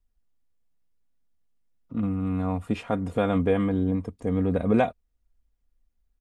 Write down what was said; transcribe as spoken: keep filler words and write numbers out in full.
مم، هو مفيش حد فعلا بيعمل اللي انت بتعمله ده، لا.